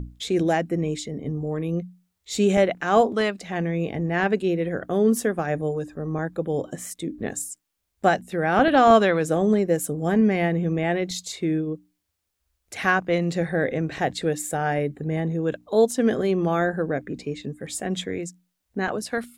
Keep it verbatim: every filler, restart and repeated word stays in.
She led the nation in mourning. She had outlived Henry and navigated her own survival with remarkable astuteness. But throughout it all, there was only this one man who managed to tap into her impetuous side, the man who would ultimately mar her reputation for centuries, and that was her